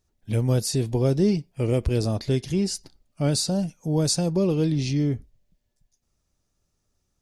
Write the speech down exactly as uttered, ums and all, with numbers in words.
Le motif brodé représente le Christ, un saint ou un symbole religieux.